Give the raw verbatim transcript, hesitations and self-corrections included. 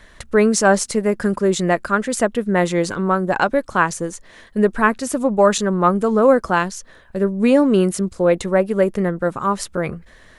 brings us to the conclusion that contraceptive measures among the upper classes and the practice of abortion among the lower class are the real means employed to regulate the number of offspring.